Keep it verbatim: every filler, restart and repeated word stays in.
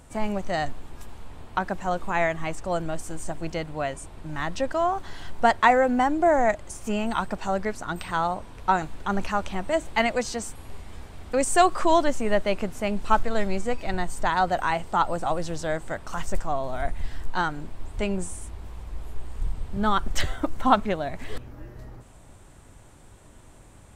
Sang with a a cappella choir in high school, and most of the stuff we did was magical. But I remember seeing a cappella groups on Cal on, on the Cal campus, and it was just it was so cool to see that they could sing popular music in a style that I thought was always reserved for classical or um, things not popular.